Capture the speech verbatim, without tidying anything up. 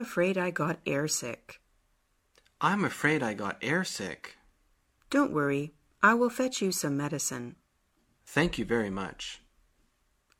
Afraid I got airsick. I'm afraid I got airsick. Don't worry. I will fetch you some medicine. Thank you very much.